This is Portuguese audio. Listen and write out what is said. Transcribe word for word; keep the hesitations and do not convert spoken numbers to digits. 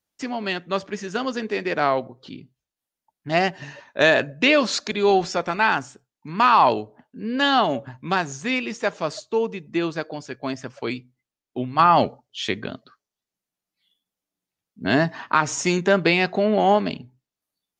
nesse momento nós precisamos entender algo aqui, né? É, Deus criou Satanás? Mal? Não, mas ele se afastou de Deus e a consequência foi o mal chegando. Né? Assim também é com o homem.